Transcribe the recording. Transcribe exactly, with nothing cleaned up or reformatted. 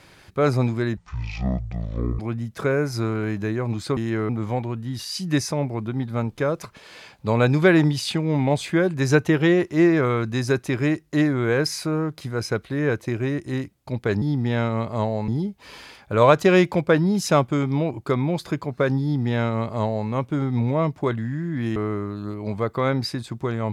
Pas un nouvel épisode de vendredi treize, euh, et d'ailleurs nous sommes euh, le vendredi six décembre deux mille vingt-quatre dans la nouvelle émission mensuelle des Atterrés et euh, des Atterrés E E S euh, qui va s'appeler Atterrés et compagnie, mais un, un en i. Alors Atterrés et compagnie, c'est un peu mon, comme Monstres et compagnie, mais un, un, un peu moins poilu, et euh, on va quand même essayer de se poiler un